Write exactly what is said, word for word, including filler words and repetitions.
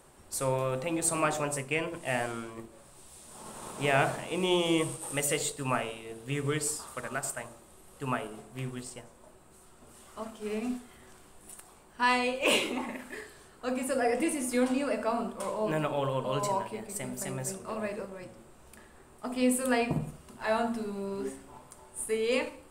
So thank you so much once again, and yeah, any message to my viewers for the last time, to my viewers? Yeah. Okay. Hi. Okay, so like this is your new account or all? No, no, all, all, all oh, channel. Okay, yeah. okay, same, same as. All right, all right. Okay, so like I want to say